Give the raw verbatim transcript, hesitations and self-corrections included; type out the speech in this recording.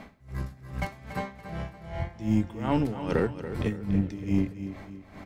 The groundwater in the